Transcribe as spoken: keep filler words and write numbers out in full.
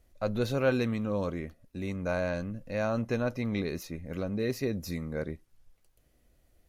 Ha due sorelle minori, Linda e Anne, e ha antenati inglesi, irlandesi e zingari.